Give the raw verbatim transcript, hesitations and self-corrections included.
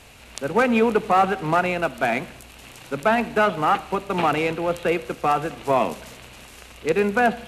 that when you deposit money in a bank, the bank does not put the money into a safe deposit vault. It invests